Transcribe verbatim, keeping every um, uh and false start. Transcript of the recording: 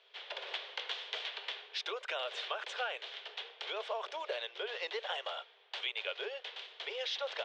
Stuttgart macht's rein. Wirf auch du deinen Müll in den Eimer. Weniger Müll, mehr Stuttgart.